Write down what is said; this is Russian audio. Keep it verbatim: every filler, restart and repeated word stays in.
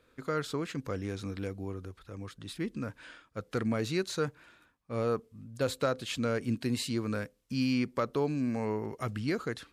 Мне кажется, очень полезно для города, потому что действительно оттормозиться достаточно интенсивно и потом объехать